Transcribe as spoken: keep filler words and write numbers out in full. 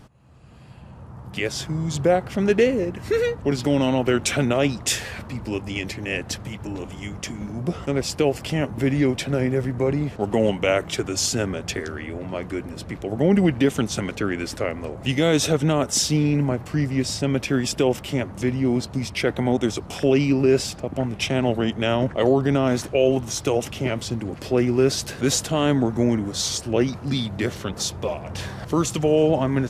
Guess who's back from the dead? What is going on out there tonight, people of the internet, people of YouTube? Another stealth camp video tonight, everybody. We're going back to the cemetery. Oh my goodness, people. We're going to a different cemetery this time, though. If you guys have not seen my previous cemetery stealth camp videos, please check them out. There's a playlist up on the channel right now. I organized all of the stealth camps into a playlist. This time, we're going to a slightly different spot. First of all, I'm going to